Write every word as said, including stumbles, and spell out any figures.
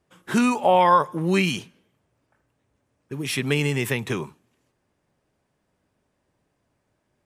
Who are we that we should mean anything to him?